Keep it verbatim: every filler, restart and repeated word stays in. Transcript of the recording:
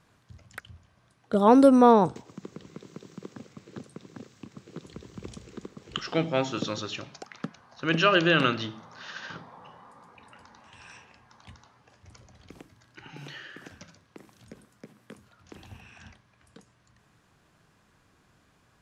Grandement. Je comprends cette sensation. Ça m'est déjà arrivé un lundi.